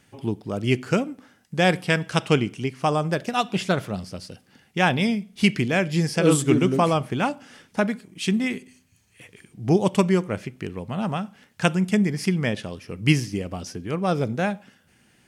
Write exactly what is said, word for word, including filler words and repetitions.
yokluklar, yıkım derken Katoliklik falan derken altmışlar Fransa'sı. Yani hippiler, cinsel özgürlük, özgürlük falan filan. Tabii şimdi bu otobiyografik bir roman ama kadın kendini silmeye çalışıyor. Biz diye bahsediyor. Bazen de